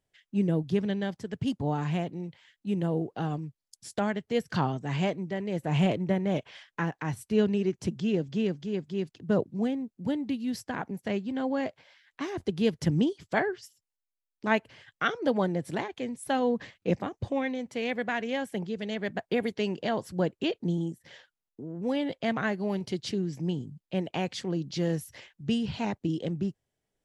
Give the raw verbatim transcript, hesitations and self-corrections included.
you know, given enough to the people. I hadn't, you know, um, started this cause. I hadn't done this. I hadn't done that. I, I still needed to give, give, give, give. But when, when do you stop and say, you know what? I have to give to me first. Like, I'm the one that's lacking. So if I'm pouring into everybody else and giving everybody, everything else what it needs, when am I going to choose me and actually just be happy and be